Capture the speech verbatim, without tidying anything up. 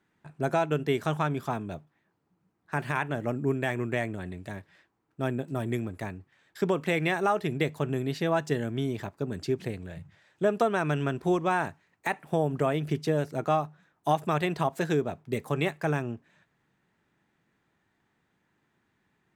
แล้วก็ดนตรีค่อนข้างมีความแบบฮาร์ดฮาร์ดหน่อยรุนแรงรุนแรงหน่อยนึงกันหน่อยหน่อยนึงเหมือนกันคือบทเพลงนี้เล่าถึงเด็กคนนึงที่ชื่อว่าเจเรมี่ครับก็เหมือนชื่อเพลงเลยเริ่มต้นมามันมันพูดว่า at home drawing pictures แล้วก็ off mountain top ก็คือแบบเด็กคนนี้กำลัง